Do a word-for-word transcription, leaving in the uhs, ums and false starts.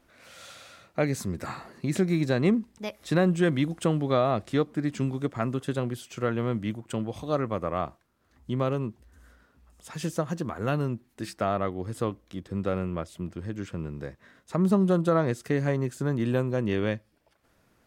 알겠습니다. 이슬기 기자님. 네. 지난주에 미국 정부가 기업들이 중국에 반도체 장비 수출하려면 미국 정부 허가를 받아라. 이 말은 사실상 하지 말라는 뜻이다라고 해석이 된다는 말씀도 해주셨는데 삼성전자랑 에스케이하이닉스는 일 년간 예외?